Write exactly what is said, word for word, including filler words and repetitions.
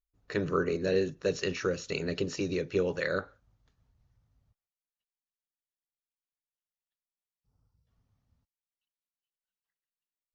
converting. That is that's interesting. I can see the appeal there.